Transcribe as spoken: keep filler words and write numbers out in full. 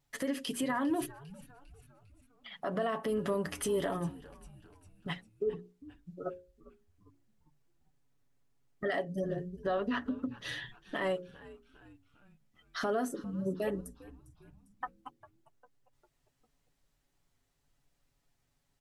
اختلف كتير عنه. بلعب بينج بونج كتير، اه. محدود. على قدنا بالظبط. اي. خلاص بجد.